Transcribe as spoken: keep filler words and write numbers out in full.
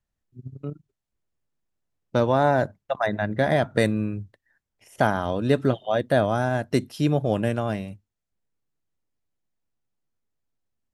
แปลว่าสมัยนั้นก็แอบเป็นสาวเรียบร้อยแต่ว่าติดขี้โมโหหน่อย